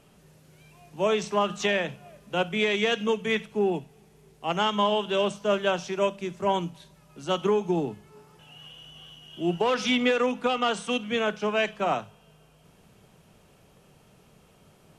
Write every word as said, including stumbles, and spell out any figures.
Vojislav će da bije jednu bitku, a nama ovde ostavlja široki front za drugu. U Božjim je rukama sudbina čoveka.